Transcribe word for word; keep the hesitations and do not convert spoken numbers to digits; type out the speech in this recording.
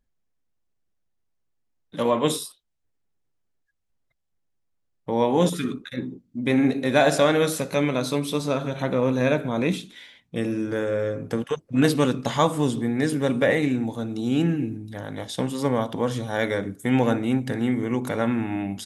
هو بص هو بص ال- ال- بن... لا ثواني بس اكمل عصام صوصة اخر حاجه اقولها لك معلش. ال... انت بتقول بالنسبه للتحفظ بالنسبه لباقي المغنيين، يعني عصام صوصة ما يعتبرش حاجه، في مغنيين تانيين بيقولوا كلام